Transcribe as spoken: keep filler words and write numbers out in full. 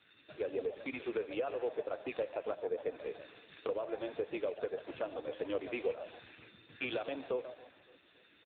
y el espíritu de diálogo que practica esta clase de gente. Probablemente siga usted escuchándome, señor Idígoras, y lamento